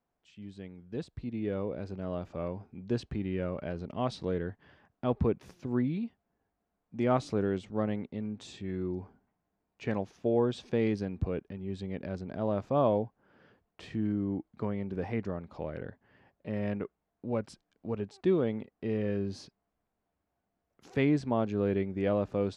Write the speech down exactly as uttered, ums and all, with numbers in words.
using this P D O as an L F O, this P D O as an oscillator. Output three, the oscillator is running into channel four's phase input and using it as an L F O to going into the Hadron Collider. And what's what it's doing is phase modulating the L F Os